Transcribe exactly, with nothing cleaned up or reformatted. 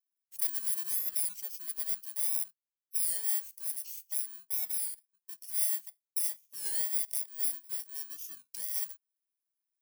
Sometimes you hear an answer snippet after that. I was kind of stunned by that, because I feel that that one part maybe she did.